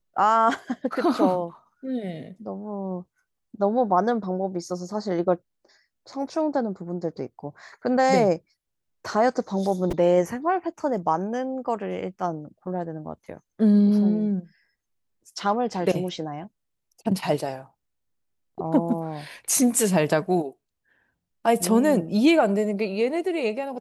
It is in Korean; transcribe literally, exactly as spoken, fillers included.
아, 그쵸. 네. 너무, 너무 많은 방법이 있어서 사실 이걸 상충되는 부분들도 있고. 네. 근데 다이어트 방법은 내 생활 패턴에 맞는 거를 일단 골라야 되는 것 같아요. 우선 음, 잠을 잘 네. 주무시나요? 잠 잘 자요. 어, 진짜 잘 자고. 아니, 저는 음, 이해가 안 되는 게 얘네들이 얘기하는 거